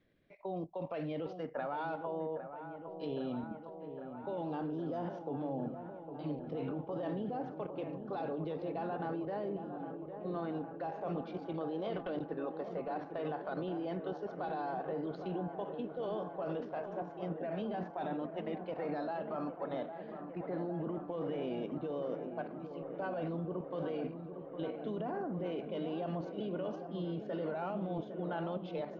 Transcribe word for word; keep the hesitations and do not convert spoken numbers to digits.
con compañeros de trabajo, eh, con amigas, como entre grupo de amigas, porque claro, ya llega la Navidad y uno en- gasta muchísimo dinero entre lo que se gasta en la familia, entonces para reducir un poquito cuando estás así entre amigas, para no tener que regalar, vamos a poner, si tengo un grupo de, yo participaba en un grupo de lectura, de que leíamos libros y celebrábamos una noche